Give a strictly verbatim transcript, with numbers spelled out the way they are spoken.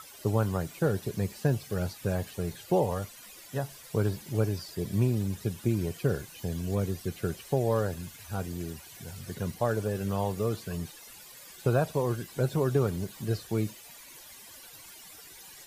the One Right Church, it makes sense for us to actually explore yeah. what is what does it mean to be a church, and what is the church for, and how do you, you know, become part of it, and all of those things. So that's what we're that's what we're doing this week.